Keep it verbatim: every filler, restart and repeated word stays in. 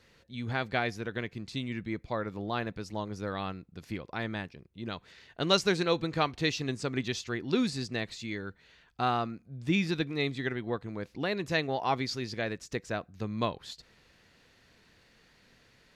You have guys that are going to continue to be a part of the lineup as long as they're on the field, I imagine. You know, unless there's an open competition and somebody just straight loses next year, um, these are the names you're going to be working with. Landon Tengwall obviously is the guy that sticks out the most.